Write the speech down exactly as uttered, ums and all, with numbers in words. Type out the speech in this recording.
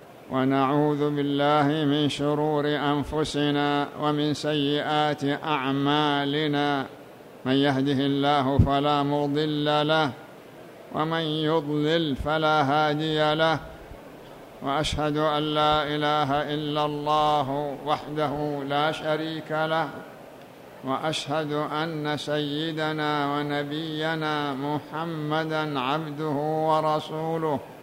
ونعوذ بالله من شرور أنفسنا ومن سيئات أعمالنا، من يهده الله فلا مضل له ومن يضلل فلا هادي له، وأشهد أن لا إله إلا الله وحده لا شريك له، وأشهد أن سيدنا ونبينا محمدًا عبده ورسوله